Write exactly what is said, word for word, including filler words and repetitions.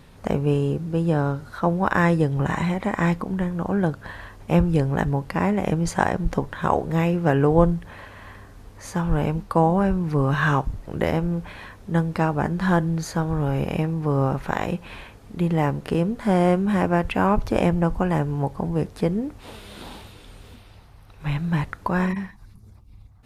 Tại vì bây giờ không có ai dừng lại hết á, ai cũng đang nỗ lực. Em dừng lại một cái là em sợ em tụt hậu ngay và luôn. Xong rồi em cố, em vừa học để em nâng cao bản thân, xong rồi em vừa phải đi làm kiếm thêm hai ba job, chứ em đâu có làm một công việc chính. Mà em mệt quá.